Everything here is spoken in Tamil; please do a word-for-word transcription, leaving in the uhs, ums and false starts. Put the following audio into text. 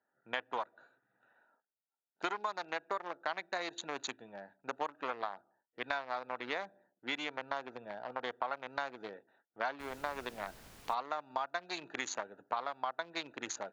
நெட்வொர்க். திரும்ப அந்த நெட்வொர்க்ல கனெக்ட் ஆயிருச்சுன்னு வச்சுக்கோங்க, இந்த பொருட்கள் எல்லாம் என்ன அதனுடைய வீரியம் என்ன ஆகுதுங்க, அதனுடைய பலன் என்ன ஆகுது, வேல்யூ என்ன ஆகுதுங்க, பல மடங்கு இன்க்ரீஸ் ஆகுது, பல மடங்கு இன்க்ரீஸ் ஆகுது.